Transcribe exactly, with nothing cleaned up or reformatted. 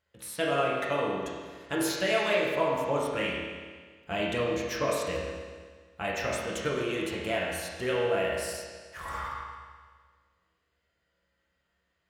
Seminoid code, and stay away from Fuzby. I don't trust him. I trust the two of you together still less.